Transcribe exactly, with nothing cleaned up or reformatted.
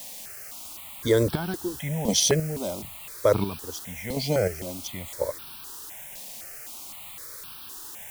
I encara continua sent model per la prestigiosa agència Ford.